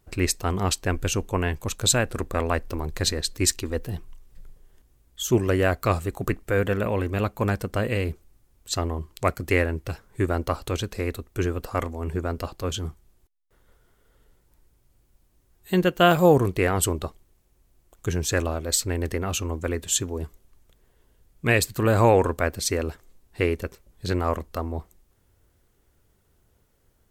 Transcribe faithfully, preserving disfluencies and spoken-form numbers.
listaan astianpesukoneen, koska sä et rupea laittamaan käsiäsi tiskiveteen. Sulle jää kahvikupit pöydälle, oli meillä koneita tai ei, sanon, vaikka tiedän, että hyvän tahtoiset heitot pysyvät harvoin hyvän tahtoisina. Entä tää Houruntien asunto? Kysyn selaillessani netin asunnon välityssivuja. Meistä tulee hourupäitä siellä, heität, ja se naurattaa mua.